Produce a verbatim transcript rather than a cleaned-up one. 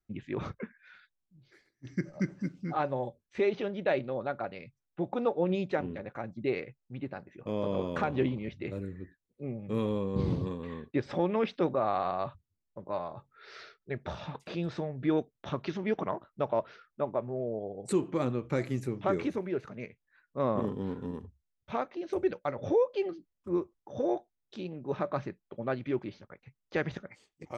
んですよ。あの青春時代のなんかね、僕のお兄ちゃんみたいな感じで見てたんですよ、うん、その感情移入して。なるほど。うん、でその人がなんか、ね、パーキンソン病、パーキンソン病かな、なんか、なんかもう、そう、あのパーキンソン病。パーキンソン病ですかね。うん。うんうんうん、パーキンソン病の、あのホーキング、ホーキング博士と同じ病気でしたかね。違いましたかね。